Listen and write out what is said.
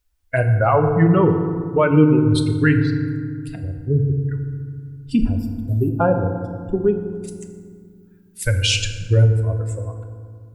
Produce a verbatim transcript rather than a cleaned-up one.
And now you know why little Mister Greenson cannot wink with you. He hasn't any eyelid to wink with. Finished Grandfather Frog.